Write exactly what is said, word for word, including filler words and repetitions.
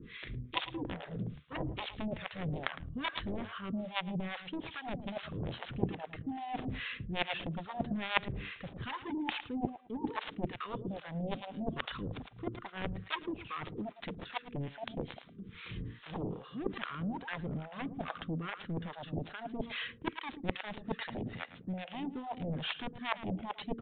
Beim letzten Kapitel haben wir wieder viel spannende für euch. Es geht um Knie, seelische Gesundheit, das Trampolinspringen und es geht auch um Ernährung im Rothaus. Gut bereit, viel Spaß und Tipps für Wesentliche. So, heute Abend, also am neunten Oktober zweitausendfünfundzwanzig, gibt es etwas Betriebsfest. In der Regel in der Stadtteilbibliothek